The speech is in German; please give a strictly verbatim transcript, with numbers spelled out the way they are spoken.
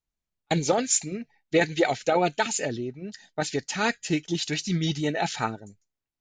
Ansonsten werden wir auf Dauer das erleben, was wir tagtäglich durch die Medien erfahren.